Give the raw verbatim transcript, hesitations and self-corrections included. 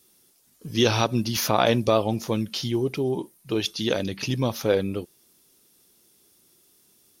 Wir haben die Vereinbarung von Kyoto, durch die eine Klimaveränderung